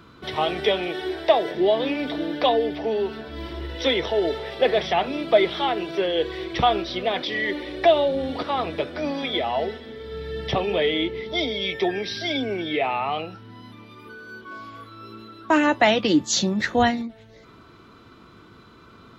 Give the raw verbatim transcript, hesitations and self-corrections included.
长征到黄土高坡，最后那个陕北汉子唱起那支高亢的歌谣，成为一种信仰。八百里秦川。